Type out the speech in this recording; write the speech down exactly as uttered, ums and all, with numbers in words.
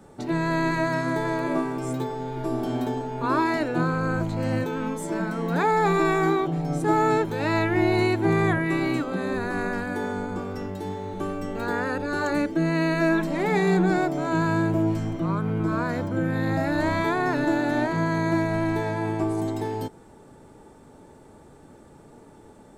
Tess, I loved him so well, so very, very well, that I built him a berth on my breast.